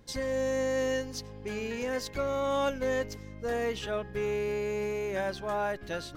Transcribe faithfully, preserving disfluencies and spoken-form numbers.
Sins be as scarlet, they shall be as white as snow.